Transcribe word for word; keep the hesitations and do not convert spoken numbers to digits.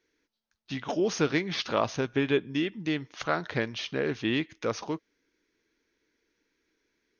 Die Große Ringstraße bildet neben dem Frankenschnellweg das Rück